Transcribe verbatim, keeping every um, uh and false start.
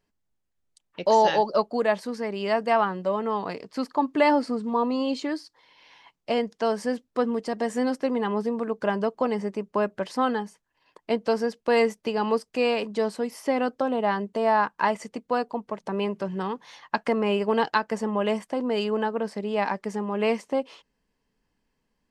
O, o- Exacto. o curar sus heridas de abandono, eh, sus complejos, sus mommy issues. Entonces, pues muchas veces nos terminamos involucrando con ese tipo de personas. Entonces, pues digamos que yo soy cero tolerante a, a ese tipo de comportamientos, ¿no? A que me diga una, a que se moleste y me diga una grosería, a que se moleste